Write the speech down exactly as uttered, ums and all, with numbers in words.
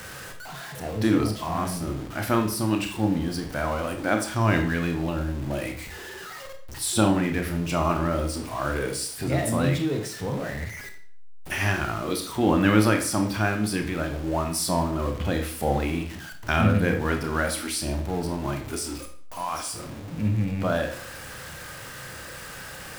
That was Dude, it was awesome. Fun. I found so much cool music that way. Like, that's how I really learned, like, so many different genres and artists. Cause yeah, it's like, you explore. Yeah, it was cool. And there was, like, sometimes there'd be, like, one song that would play fully out mm-hmm. of it where the rest were samples. I'm like, this is awesome. Mm-hmm. But